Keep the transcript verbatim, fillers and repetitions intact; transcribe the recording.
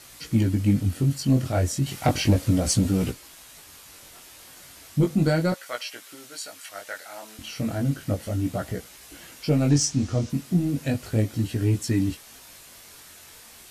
Spielbeginn um fünfzehn Uhr dreißig abschleppen lassen würde. Mückenberger quatschte Kürbis am Freitagabend schon einen Knopf an die Backe. Journalisten konnten unerträglich redselig